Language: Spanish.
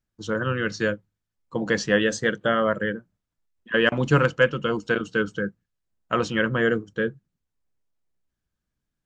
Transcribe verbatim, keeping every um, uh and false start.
Ustedes en la universidad, como que sí había cierta barrera. Había mucho respeto, entonces usted, usted, usted. A los señores mayores, usted.